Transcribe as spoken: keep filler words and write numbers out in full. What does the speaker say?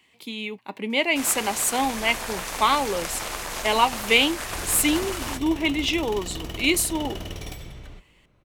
que a primeira encenação, né, com falas, ela vem sim do religioso. Isso